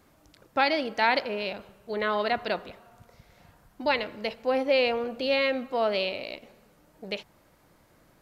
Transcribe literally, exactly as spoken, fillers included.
para editar eh, una obra propia. Bueno, después de un tiempo de, de